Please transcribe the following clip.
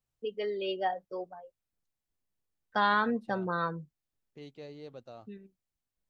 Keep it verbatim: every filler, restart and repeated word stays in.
निकल लेगा तो भाई काम अच्छा तमाम। ठीक है, ये बता। हम्म।